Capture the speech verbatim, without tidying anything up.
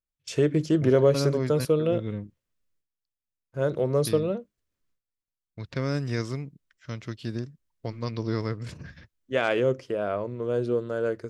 Şey peki bira Muhtemelen o başladıktan yüzden çok sonra üzgünüm. he, ondan Şey, sonra muhtemelen yazım şu an çok iyi değil. Ondan dolayı olabilir. ya yok ya onunla bence onunla alakası